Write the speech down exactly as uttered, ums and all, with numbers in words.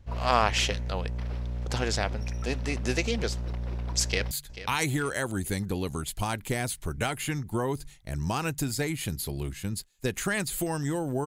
Ah, shit. No, wait. What the hell just happened? Did, did, did the game just skip? skip? I Hear Everything delivers podcast production, growth, and monetization solutions that transform your work.